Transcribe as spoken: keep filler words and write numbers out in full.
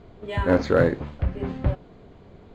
Yeah. That's right.